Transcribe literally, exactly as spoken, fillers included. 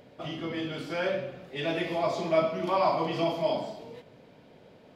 Qui, comme il le sait, est la décoration la plus rare remise en France.